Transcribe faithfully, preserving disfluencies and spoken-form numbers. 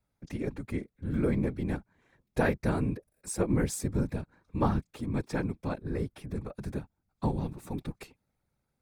ꯑꯗꯨꯒꯤ ꯂꯣꯏꯅꯕꯤꯅ ꯇꯥꯏꯇꯥꯟ ꯁꯕꯃꯔꯁꯤꯕꯜꯗ ꯃꯍꯥꯛꯀꯤ ꯃꯆꯥꯅꯨꯄꯥ ꯂꯩꯈꯤꯗꯕ ꯑꯗꯨꯗ ꯑꯋꯥꯕ ꯐꯣꯡꯗꯣꯛꯈꯤ꯫